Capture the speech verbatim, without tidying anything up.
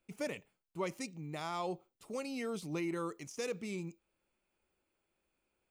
fit in. Do I think now, twenty years later, instead of being